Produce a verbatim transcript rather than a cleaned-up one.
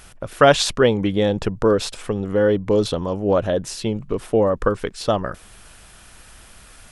A fresh spring began to burst from the very bosom of what had seemed before a perfect summer.